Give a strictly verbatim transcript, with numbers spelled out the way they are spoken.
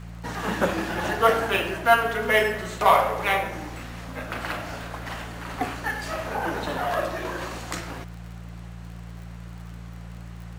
It's a good thing. It's never too late to start, okay?